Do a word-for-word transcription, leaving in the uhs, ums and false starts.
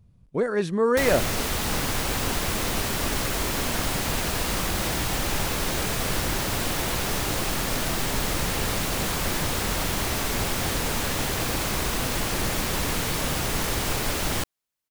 Where is Maria?